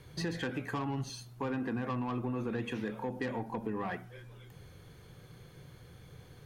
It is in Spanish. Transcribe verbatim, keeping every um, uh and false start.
Licencias Creative Commons pueden tener o no algunos derechos de copia o copyright.